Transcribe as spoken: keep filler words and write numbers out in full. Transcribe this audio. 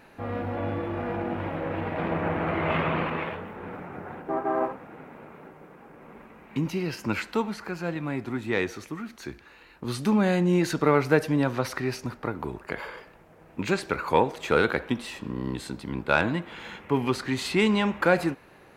Интересно, что бы сказали мои друзья и сослуживцы, вздумая они сопровождать меня в воскресных прогулках. Джаспер Холт, человек отнюдь не сентиментальный, по воскресеньям катит